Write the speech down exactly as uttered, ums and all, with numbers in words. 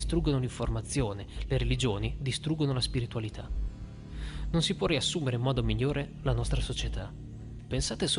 distruggono l'informazione, le religioni distruggono la spiritualità. Non si può riassumere in modo migliore la nostra società. Pensate solo